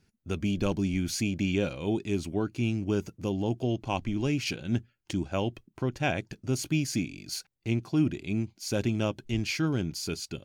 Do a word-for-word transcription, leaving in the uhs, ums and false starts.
The B W C D O is working with the local population to help protect the species, including setting up insurance systems.